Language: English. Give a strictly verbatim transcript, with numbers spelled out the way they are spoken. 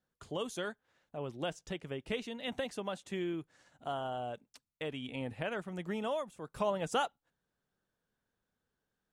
Closer. That was Let's Take a Vacation. And thanks so much to uh, Eddie and Heather from the Green Orbs for calling us up.